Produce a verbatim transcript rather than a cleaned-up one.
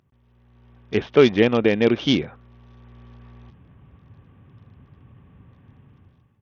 Estoy lleno de energía.